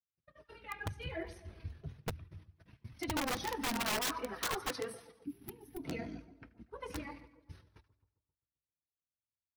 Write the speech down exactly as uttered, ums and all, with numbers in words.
I took me back upstairs to do what I should have done when I walked in the house, which is, let's go here, put this here,